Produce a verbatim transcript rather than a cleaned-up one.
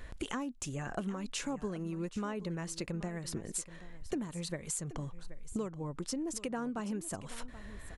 The idea of my troubling you with my domestic embarrassments. The matter is very simple. Lord Warburton must get on by himself.